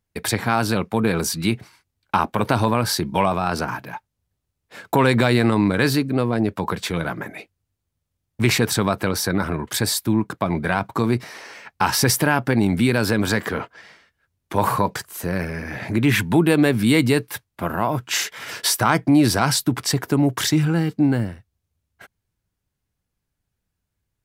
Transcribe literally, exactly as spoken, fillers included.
Přecházel podél zdi a protahoval si bolavá záda. Kolega jenom rezignovaně pokrčil rameny. Vyšetřovatel se nahnul přes stůl k panu Drábkovi a se strápeným výrazem řekl: Pochopte, když budeme vědět, proč, státní zástupce k tomu přihlédne.